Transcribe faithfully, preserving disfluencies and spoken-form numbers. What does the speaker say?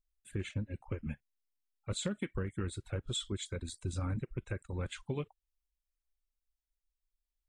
efficient equipment. A circuit breaker is a type of switch that is designed to protect electrical equipment